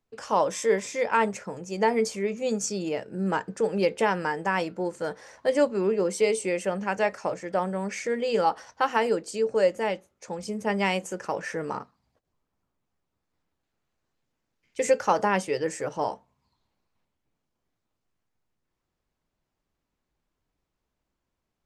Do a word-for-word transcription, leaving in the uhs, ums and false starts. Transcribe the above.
考试是按成绩，但是其实运气也蛮重，也占蛮大一部分。那就比如有些学生他在考试当中失利了，他还有机会再重新参加一次考试吗？就是考大学的时候。